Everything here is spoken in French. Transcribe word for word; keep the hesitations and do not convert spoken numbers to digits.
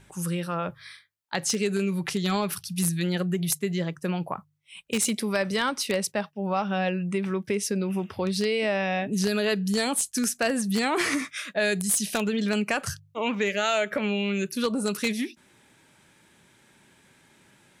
couvrir, euh, attirer de nouveaux clients pour qu'ils puissent venir déguster directement, quoi. Et si tout va bien, tu espères pouvoir euh, développer ce nouveau projet euh... J'aimerais bien, si tout se passe bien, euh, d'ici fin deux mille vingt-quatre. On verra, comme on a toujours des imprévus.